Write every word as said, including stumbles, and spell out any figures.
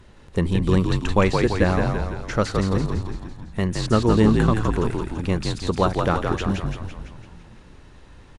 Then he blinked twice at Dal, trustingly, and snuggled in comfortably against the Black Doctor's neck.